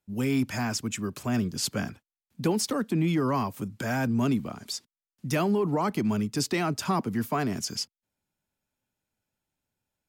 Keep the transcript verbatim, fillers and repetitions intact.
way past what you were planning to spend. Don't start the new year off with bad money vibes. Download Rocket Money to stay on top of your finances.